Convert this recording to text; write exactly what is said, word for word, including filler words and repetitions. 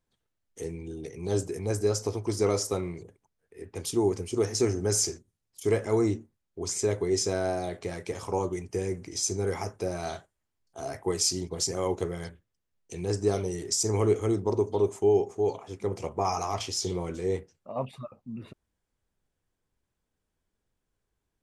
ال- الناس دي الناس دي يا اسطى، توم كروز ده اصلا تمثيله تمثيله يحس مش بيمثل. تمثيله رايق قوي، والسلسله كويسه، ك... كاخراج وانتاج السيناريو حتى. آه كويسين كويسين قوي قوي كمان. الناس دي يعني السينما هولي- هوليوود برضك برضك فوق فوق، عشان كده متربعه على عرش السينما ولا ايه؟ ابصر.